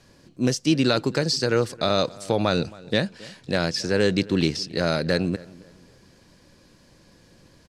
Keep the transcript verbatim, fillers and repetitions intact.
mesti dilakukan secara uh, formal, ya, ya, secara ditulis, ya, dan